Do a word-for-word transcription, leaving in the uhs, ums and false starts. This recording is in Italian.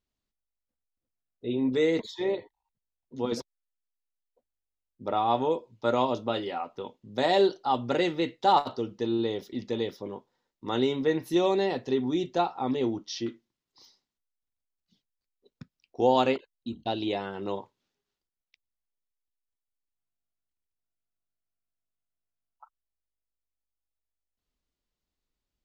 E invece, vuoi... Bravo, però ho sbagliato. Bell ha brevettato il, tele- il telefono, ma l'invenzione è attribuita a Meucci. Cuore italiano.